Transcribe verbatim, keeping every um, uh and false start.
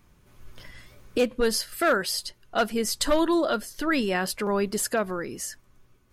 It was first of his total of three asteroid discoveries.